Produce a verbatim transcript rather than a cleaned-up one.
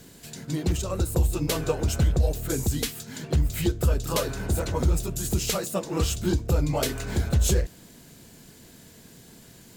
Nehm ich alles auseinander und spiel offensiv im vier drei drei. Sag mal, hörst du dich so scheiß an oder spinnt dein Mic? Check.